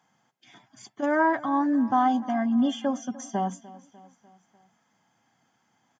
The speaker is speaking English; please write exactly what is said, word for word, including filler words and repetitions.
Spurred on by their initial success.